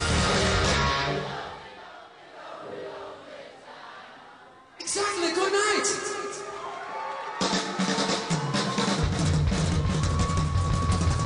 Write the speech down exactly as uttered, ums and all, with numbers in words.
Exactly, good night!